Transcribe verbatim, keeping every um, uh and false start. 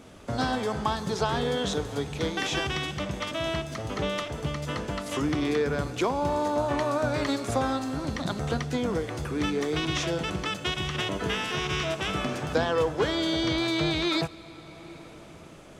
Now your mind desires a vacation, free it and join in fun and plenty recreation. There are ways